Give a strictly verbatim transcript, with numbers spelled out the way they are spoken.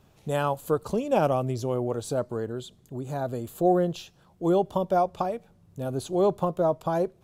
Now for clean out on these oil water separators, we have a four inch oil pump out pipe. Now this oil pump out pipe